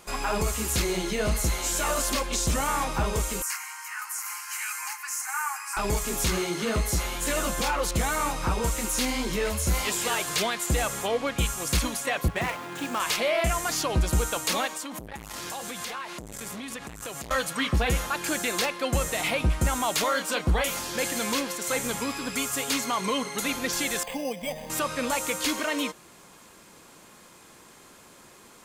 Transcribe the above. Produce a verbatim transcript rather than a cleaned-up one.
I will continue. So smoking strong. I will continue. I will continue till the bottle's gone. I will continue. It's like one step forward equals two steps back. Keep my head on my shoulders with a blunt too fat. All we got is music, the words replay. I couldn't let go of the hate, now my words are great. Making the moves to slave in the booth to the beat to ease my mood. Relieving the shit is cool, yeah. Something like a Cupid, I need